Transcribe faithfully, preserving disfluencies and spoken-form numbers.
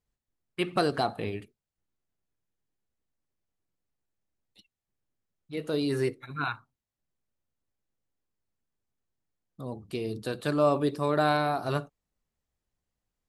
People का पेड़। ये तो इजी था हाँ। ओके तो चलो अभी थोड़ा अलग